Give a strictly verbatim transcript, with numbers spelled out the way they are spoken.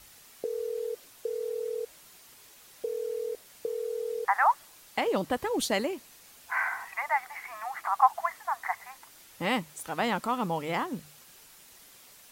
Allô? Hey, on t'attend au chalet. Je viens d'arriver chez nous. Je suis encore coincée dans le trafic. Hein? Tu travailles encore à Montréal?